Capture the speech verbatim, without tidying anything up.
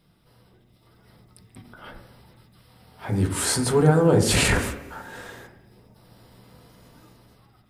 아니 무슨 소리 하는 거야 지금.